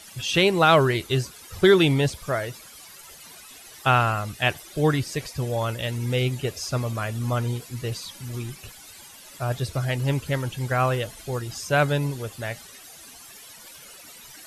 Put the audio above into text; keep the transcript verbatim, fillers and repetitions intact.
Shane Lowry is clearly mispriced um, at forty-six to one and may get some of my money this week. Uh, just behind him, Cameron Tringale at forty-seven with Max